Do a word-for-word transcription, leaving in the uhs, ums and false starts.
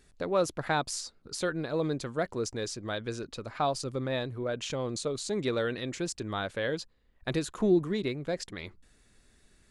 There was, perhaps, a certain element of recklessness in my visit to the house of a man who had shown so singular an interest in my affairs, and his cool greeting vexed me.